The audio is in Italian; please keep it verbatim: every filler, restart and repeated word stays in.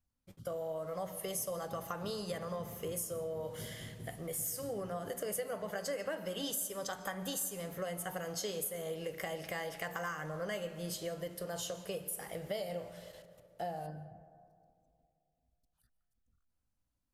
detto, non ho offeso la tua famiglia, non ho offeso eh, nessuno. Ho detto che sembra un po' francese, che poi è verissimo, c'ha tantissima influenza francese il, ca- il ca- il catalano, non è che dici ho detto una sciocchezza, è vero. Eh,